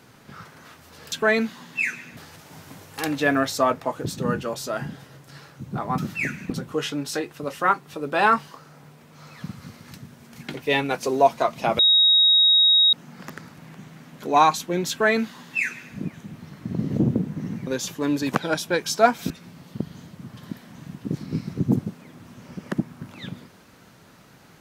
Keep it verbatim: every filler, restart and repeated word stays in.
Screen and generous side pocket storage also. That one was a cushion seat for the front, for the bow. Again, that's a lock-up cabin. Glass windscreen. This flimsy Perspex stuff.